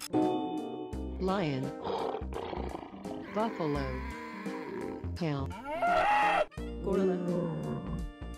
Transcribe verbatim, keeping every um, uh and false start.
lion, buffalo, cow, gorilla,